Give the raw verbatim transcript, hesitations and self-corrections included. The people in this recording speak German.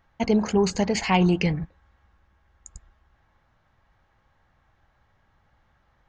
dem Kloster des Hl.